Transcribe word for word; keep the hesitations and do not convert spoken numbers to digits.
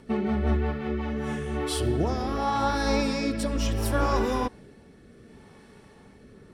So why don't you throw